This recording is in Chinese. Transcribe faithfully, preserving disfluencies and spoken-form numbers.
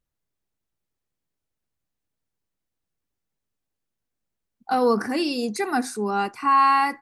呃，我可以这么说，它